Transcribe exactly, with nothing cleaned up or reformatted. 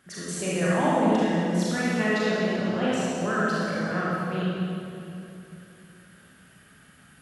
would stay there all winter, and in the spring hatch out into the lice and worms that are around for me.